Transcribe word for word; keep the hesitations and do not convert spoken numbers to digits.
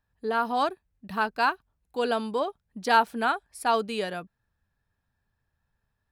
Lahore, Dhaka, Colombo, Jaffna, Saudi Arab